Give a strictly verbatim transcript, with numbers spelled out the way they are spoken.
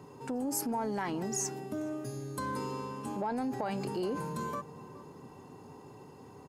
two small lines, one on point A